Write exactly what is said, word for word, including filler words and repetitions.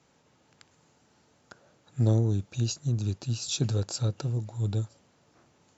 новые песни две тысячи двадцатого года